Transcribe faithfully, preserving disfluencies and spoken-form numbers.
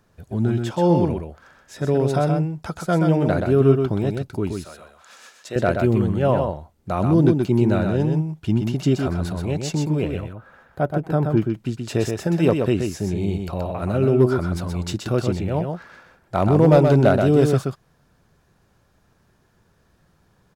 오늘, 오늘 처음으로 새로 산 탁상용 라디오를 통해 듣고 있어요. 제 라디오는요, 나무 느낌이 나는 빈티지 감성의 친구예요. 따뜻한 불빛의 스탠드 옆에 있으니 더 아날로그 감성이 짙어지네요. 나무로 만든 라디오에서